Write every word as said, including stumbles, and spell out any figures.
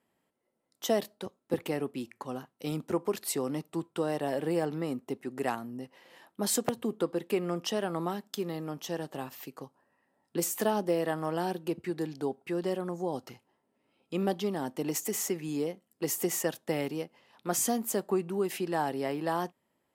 Certo, perché ero piccola e in proporzione tutto era realmente più grande, ma soprattutto perché non c'erano macchine e non c'era traffico. Le strade erano larghe più del doppio ed erano vuote. Immaginate le stesse vie, le stesse arterie, ma senza quei due filari ai lati